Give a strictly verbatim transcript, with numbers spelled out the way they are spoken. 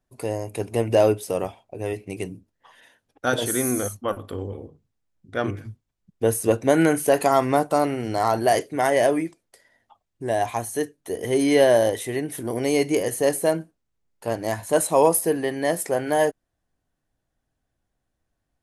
ك- كانت جامدة أوي بصراحة، عجبتني جدا. بتاعت شيرين بس برضو جامدة. بس بتمنى انساك عامة، علقت معايا أوي. لا، حسيت هي شيرين في الأغنية دي أساسا كان إحساسها واصل للناس، لأنها